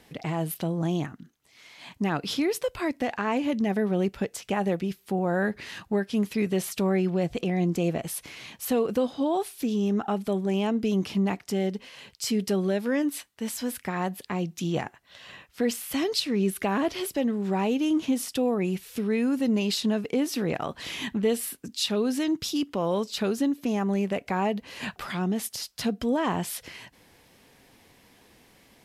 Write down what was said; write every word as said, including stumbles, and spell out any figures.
as the lamb. Now, here's the part that I had never really put together before working through this story with Aaron Davis. So the whole theme of the lamb being connected to deliverance, this was God's idea. For centuries, God has been writing his story through the nation of Israel, this chosen people, chosen family that God promised to bless.